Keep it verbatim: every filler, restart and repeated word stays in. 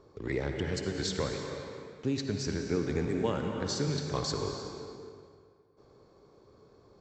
The reactor has been destroyed. Please consider building a new one as soon as possible.